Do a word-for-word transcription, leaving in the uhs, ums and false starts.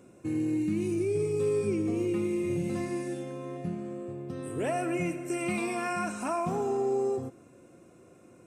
Everything I hope